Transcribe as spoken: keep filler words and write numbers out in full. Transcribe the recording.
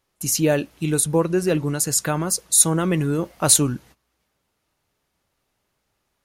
superficial y los bordes de algunas escamas son a menudo azul.